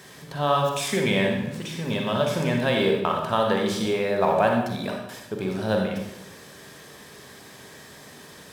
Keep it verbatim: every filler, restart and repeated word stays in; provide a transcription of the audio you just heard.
他去年是去年吗？他去年他也把他的一些老班底啊，就比如他的美